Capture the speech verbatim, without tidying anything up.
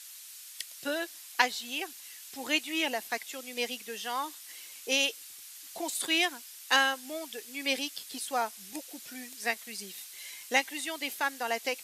peut agir pour réduire la fracture numérique de genre et construire un monde numérique qui soit beaucoup plus inclusif. L'inclusion des femmes dans la tech